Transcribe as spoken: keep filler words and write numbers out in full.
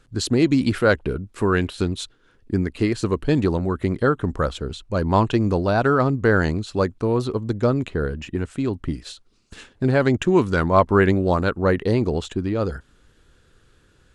This may be effected, for instance, in the case of a pendulum working air compressors, by mounting the latter on bearings like those of the gun carriage in a field piece, and having two of them operating one at right angles to the other.